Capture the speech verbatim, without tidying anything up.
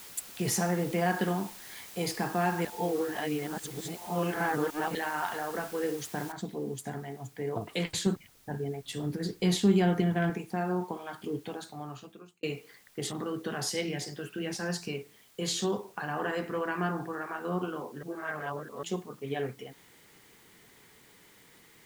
que sabe de teatro es capaz de, o, y demás, o raro, la, la, la obra puede gustar más o puede gustar menos, pero eso tiene que estar bien hecho. Entonces, eso ya lo tienes garantizado con unas productoras como nosotros, que, que son productoras serias. Entonces, tú ya sabes que eso, a la hora de programar, un programador lo, lo, lo, lo, lo hecho porque ya lo tiene.